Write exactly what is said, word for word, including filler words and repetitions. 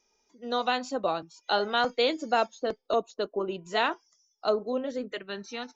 No van ser bons: el mal temps va obstaculitzar algunes intervencions